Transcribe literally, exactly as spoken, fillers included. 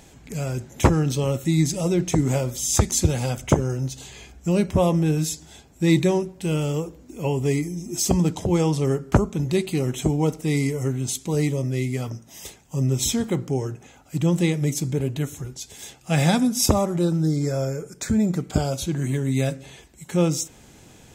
uh, turns on it. These other two have six and a half turns. The only problem is they don't, uh, oh, they some of the coils are perpendicular to what they are displayed on the, um, on the circuit board. I don't think it makes a bit of difference. I haven't soldered in the uh, tuning capacitor here yet because